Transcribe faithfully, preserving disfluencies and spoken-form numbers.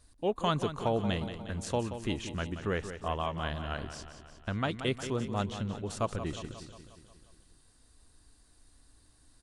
All kinds of cold meat and solid fish may be dressed a la mayonnaise, and make excellent luncheon or supper dishes.